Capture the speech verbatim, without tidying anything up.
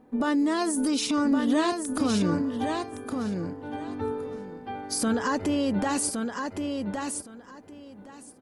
با نزدشان رد کن رد کن صنعت دست صنعت دست